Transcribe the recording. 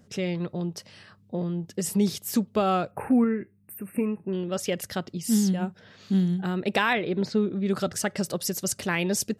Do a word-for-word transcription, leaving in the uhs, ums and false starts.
entwickeln und, und es nicht super cool zu finden, was jetzt gerade ist. Mhm. Ja. Mhm. Ähm, egal, eben so wie du gerade gesagt hast, ob es jetzt was Kleines be-